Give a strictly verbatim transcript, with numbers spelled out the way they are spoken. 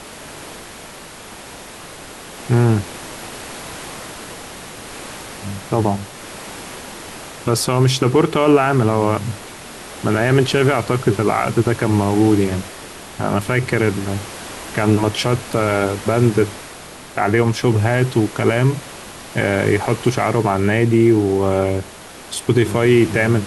امم. طبعا. بس هو مش لابورتا هو اللي عامل، هو من ايام تشافي اعتقد العقد ده كان موجود يعني. انا فاكر ان كان ماتشات آه، بند عليهم شبهات وكلام، آه، يحطوا شعارهم على النادي وسبوتيفاي تعمل